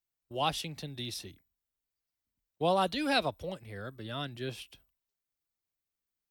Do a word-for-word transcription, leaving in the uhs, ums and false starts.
Washington, D C Well, I do have a point here beyond just